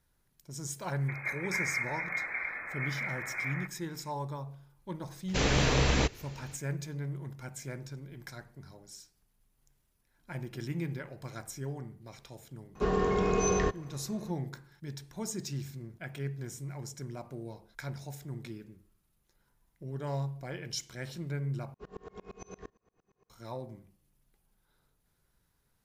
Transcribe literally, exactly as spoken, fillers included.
Das ist ein großes Wort für mich als Klinikseelsorger und noch viel mehr für Patientinnen und Patienten im Krankenhaus. Eine gelingende Operation macht Hoffnung. Die Untersuchung mit positiven Ergebnissen aus dem Labor kann Hoffnung geben. Oder bei entsprechenden Laborrauben.